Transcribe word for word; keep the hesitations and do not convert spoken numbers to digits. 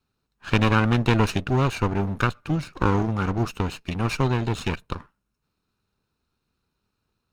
Generalmente lo sitúa sobre un cactus o un arbusto espinoso del desierto.